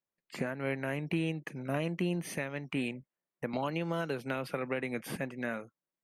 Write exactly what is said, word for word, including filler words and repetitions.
January nineteenth, nineteen seventeen, the monument is now celebrating its centennial.